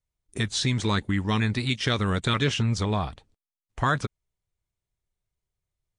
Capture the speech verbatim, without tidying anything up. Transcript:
It seems like we run into each other at auditions a lot. Part